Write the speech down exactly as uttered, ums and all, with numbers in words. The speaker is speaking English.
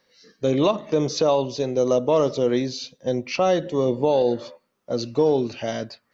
They locked themselves in their laboratories and tried to evolve as Gould had.